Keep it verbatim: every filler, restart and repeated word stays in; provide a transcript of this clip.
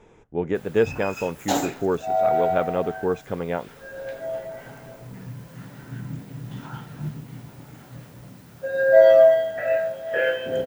will get the discounts on future courses. I will have another course coming out.